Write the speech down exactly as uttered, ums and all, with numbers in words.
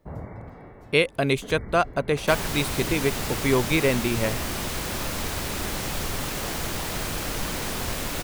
ਇਹ ਅਨਿਸ਼ਚਿਤਤਾ ਅਤੇ ਸ਼ੱਕ ਦੀ ਸਥਿਤੀ ਵਿੱਚ ਉਪਯੋਗੀ ਰਹਿੰਦੀ ਹੈ।